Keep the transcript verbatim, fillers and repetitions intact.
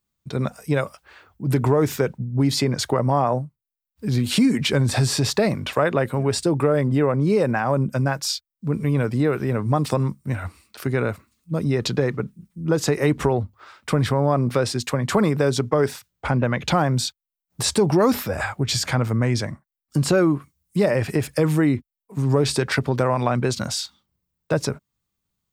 And, you know, the growth that we've seen at Square Mile is huge and it has sustained, right? Like we're still growing year on year now. And, and that's, you know, the year, you know, month on, you know, if we get a, not year to date, but let's say April twenty twenty-one versus twenty twenty, those are both pandemic times. There's still growth there, which is kind of amazing. And so, yeah, if, if every roaster tripled their online business, that's a